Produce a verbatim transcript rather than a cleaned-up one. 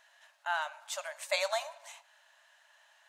um, children failing.